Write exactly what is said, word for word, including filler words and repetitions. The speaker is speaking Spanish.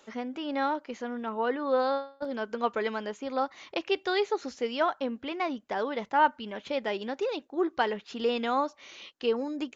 argentinos, que son unos boludos, y no tengo problema en decirlo, es que todo eso sucedió en plena dictadura, estaba Pinochet y no tiene culpa los chilenos que un dictador